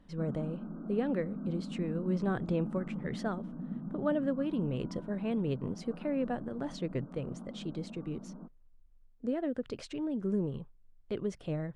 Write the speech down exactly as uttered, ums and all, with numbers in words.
were they. The younger, it is true, was not Dame Fortune herself, but one of the waiting maids of her handmaidens who carry about the lesser good things that she distributes. The other looked extremely gloomy. It was Care,